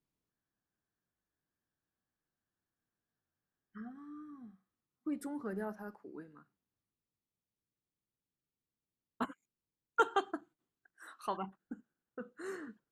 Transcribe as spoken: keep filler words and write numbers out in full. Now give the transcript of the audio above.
啊，会中和掉它的苦味吗？好吧，